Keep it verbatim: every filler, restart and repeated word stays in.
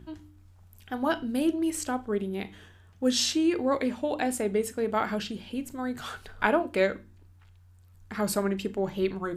And what made me stop reading it was she wrote a whole essay basically about how she hates Marie Kondo. I don't get how so many people hate Marie